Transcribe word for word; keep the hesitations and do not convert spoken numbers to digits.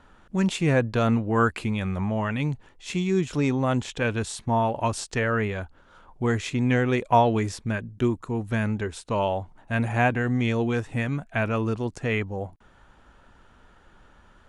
When she had done working in the morning, she usually lunched at a small osteria, where she nearly always met Duco van der Staal, and had her meal with him at a little table.